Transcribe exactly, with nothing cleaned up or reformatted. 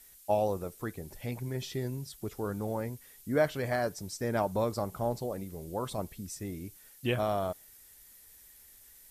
all of the freaking tank missions, which were annoying. You actually had some standout bugs on console and even worse on P C. Yeah. Uh,